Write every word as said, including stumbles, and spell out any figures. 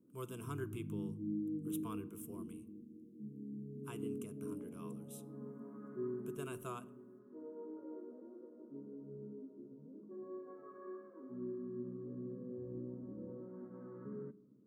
More than one hundred people responded before me. I didn't get the one hundred dollars. But then I thought,